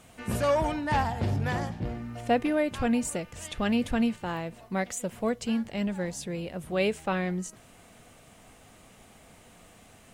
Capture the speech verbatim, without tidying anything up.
So nice, man. February twenty-sixth, twenty twenty-five marks the fourteenth anniversary of Wave Farms'